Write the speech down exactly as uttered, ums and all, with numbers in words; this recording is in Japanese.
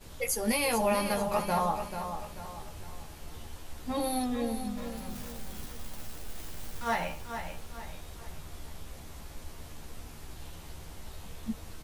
ですよね、オランダの方は。うーん。はい。